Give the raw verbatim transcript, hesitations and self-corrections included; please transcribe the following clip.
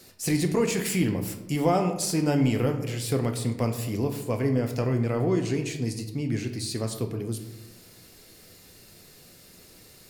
Среди прочих фильмов «Иван, сын Амира», режиссер Максим Панфилов. Во время Второй мировой женщина с детьми бежит из Севастополя в